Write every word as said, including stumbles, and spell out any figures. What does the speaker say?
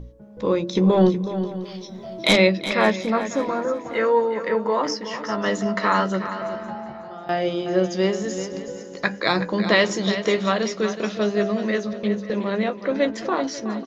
Foi, que bom. Que bom. É, cara, final de semana eu, eu gosto de ficar mais em casa, mas às vezes a- acontece de ter várias coisas pra fazer no mesmo fim de semana e eu aproveito e faço, né?